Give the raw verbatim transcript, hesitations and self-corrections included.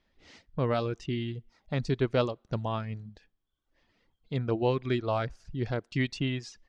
morality, and to develop the mind. In the worldly life, you have duties